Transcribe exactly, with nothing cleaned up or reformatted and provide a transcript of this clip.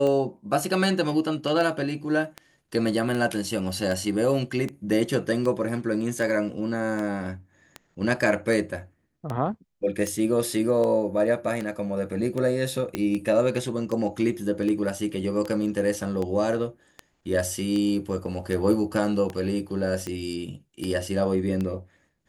básicamente me gustan todas las películas que me llamen la atención. O sea, si veo un clip, de hecho tengo, por ejemplo, en Instagram una, una carpeta, Ajá. porque sigo, sigo varias páginas como de películas y eso, y cada vez que suben como clips de películas así que yo veo que me interesan, los guardo, y así pues como que voy buscando películas y, y así la voy viendo.